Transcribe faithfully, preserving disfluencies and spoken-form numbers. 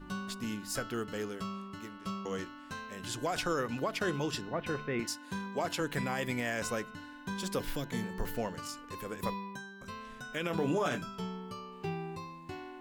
the Scepter of Baylor getting destroyed, and just watch her, watch her emotions, watch her face, watch her conniving ass, like just a fucking performance. If, if I'm, and number one,